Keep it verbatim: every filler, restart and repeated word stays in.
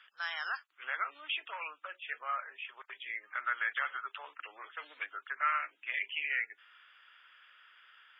나야라 내가 무엇이 돌다 제가 시부지 간다 레자도 돌도 성공해서 그다 개기에